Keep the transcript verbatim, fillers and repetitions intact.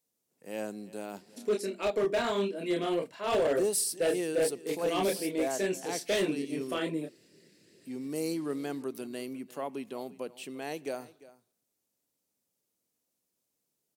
And uh, puts an upper bound on the amount of power this that, is that a economically makes sense to spend in finding. You may remember the name, you probably don't, but Chimaga